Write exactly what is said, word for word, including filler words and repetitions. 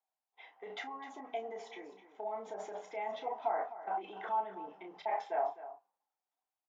The tourism industry forms a substantial part of the economy in Texel.